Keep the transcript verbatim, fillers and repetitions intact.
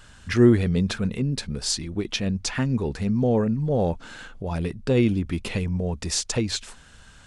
drew him into an intimacy which entangled him more and more, while it daily became more distasteful.